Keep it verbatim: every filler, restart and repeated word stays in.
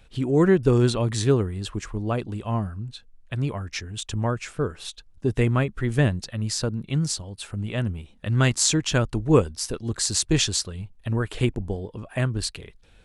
He ordered those auxiliaries which were lightly armed, and the archers, to march first, that they might prevent any sudden insults from the enemy, and might search out the woods that looked suspiciously and were capable of ambuscade.